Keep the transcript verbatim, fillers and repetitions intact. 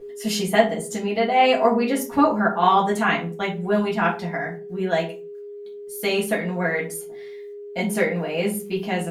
So she said this to me today, or we just quote her all the time. Like when we talk to her, we like say certain words in certain ways because